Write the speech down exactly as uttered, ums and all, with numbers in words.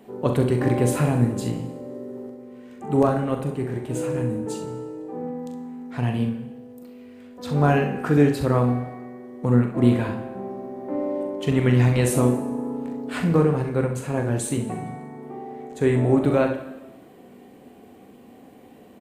어떻게 그렇게 살았는지, 노아는 어떻게 그렇게 살았는지, 하나님 정말 그들처럼 오늘 우리가 주님을 향해서 한 걸음 한 걸음 살아갈 수 있는 저희 모두가